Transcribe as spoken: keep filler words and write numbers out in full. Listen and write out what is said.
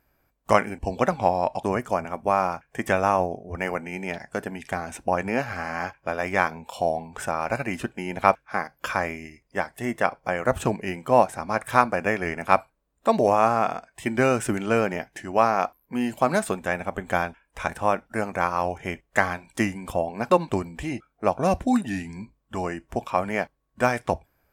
ก่อนอื่นผมก็ต้องขอออกตัวไว้ก่อนนะครับว่าที่จะเล่าในวันนี้เนี่ยก็จะมีการสปอยเนื้อหาหลายๆอย่างของสารคดีชุดนี้นะครับหากใครอยากที่จะไปรับชมเองก็สามารถข้ามไปได้เลยนะครับต้องบอกว่า Tinder Swindler เนี่ยถือว่ามีความน่าสนใจนะครับเป็นการถ่ายทอดเรื่องราวเหตุการณ์จริงของนักต้มตุ๋นที่หลอกล่อผู้หญิงโดยพวกเขาเนี่ยได้ตบ